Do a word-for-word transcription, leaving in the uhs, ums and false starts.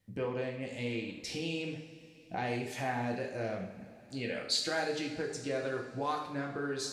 building a team. I've had, um, you know, strategy put together, walk numbers,